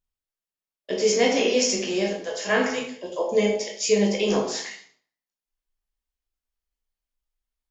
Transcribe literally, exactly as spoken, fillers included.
It is net de earste kear dat Frankryk it opnimt tsjin it Ingelsk.